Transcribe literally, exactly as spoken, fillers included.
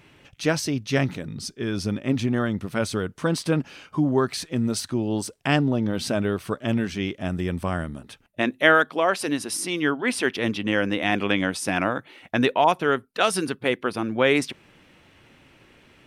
Jesse Jenkins is an engineering professor at Princeton who works in the school's Andlinger Center for Energy and the Environment. And Eric Larson is a senior research engineer in the Andlinger Center and the author of dozens of papers on ways to